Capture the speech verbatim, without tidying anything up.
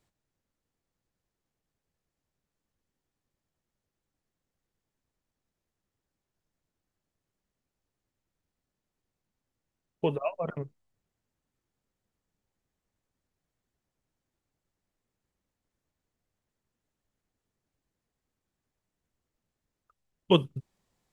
Pô, da hora, mano. Pô,